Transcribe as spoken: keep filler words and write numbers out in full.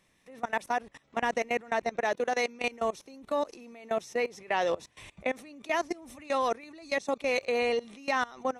van a estar, van a tener una temperatura de menos cinco y menos seis grados. En fin, que hace un frío horrible y eso que el día, bueno,